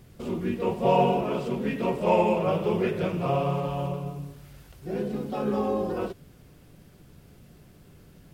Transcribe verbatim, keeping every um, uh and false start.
Subito fora, subito fora, dovete andare. E tutta l'ora